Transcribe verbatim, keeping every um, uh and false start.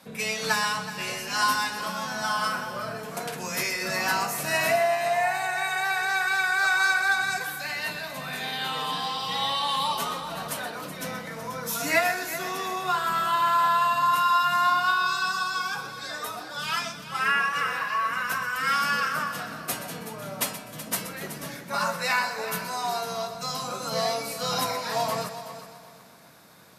Que la verdad no puede hacer ser bueno. Si en su barrio no hay paz, más de algún modo todos somos